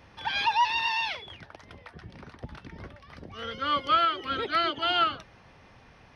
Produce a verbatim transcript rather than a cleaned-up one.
Way to go, Bob! Way to go, Bob!